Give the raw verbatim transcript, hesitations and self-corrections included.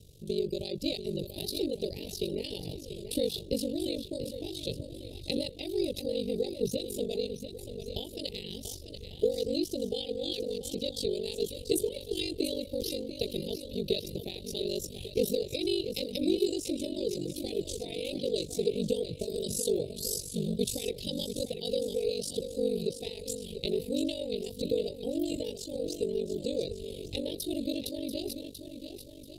be a good idea. And the question that they're asking now, Trish, is a really important question. And that every attorney who represents somebody often asks, or at least in the bottom line wants to get to, and that is, is my client the only person that can help you get to the facts on this? Is there any, and, and we do this in journalism, we try to triangulate so that we don't burn a source. We try to come up with other ways to prove the facts, and if we know we have to go to only that source, then we will do it. And that's what a good attorney does.